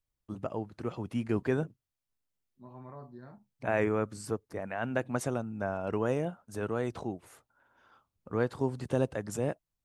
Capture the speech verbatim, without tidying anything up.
بقى وبتروح وتيجي وكده. مغامرات دي، ها؟ ايوه بالظبط. يعني عندك مثلا روايه زي روايه خوف. روايه خوف دي ثلاث اجزاء.